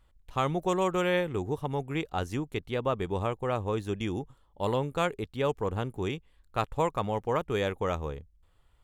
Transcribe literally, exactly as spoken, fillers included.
থাৰ্মোকলৰ দৰে লঘু সামগ্ৰী আজিও কেতিয়াবা ব্যৱহাৰ কৰা হয় যদিও অলংকাৰ এতিয়াও প্ৰধানকৈ কাঠৰ কামৰ পৰা তৈয়াৰ কৰা হয়।